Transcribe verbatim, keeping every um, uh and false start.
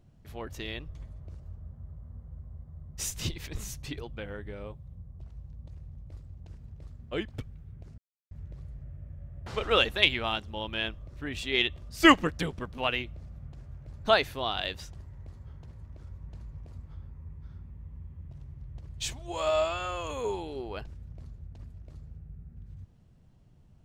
fourteen. Steven Spielbergo. Hype. But really, thank you, Hans Mole, man. Appreciate it. Super duper, buddy. High fives. Whoa!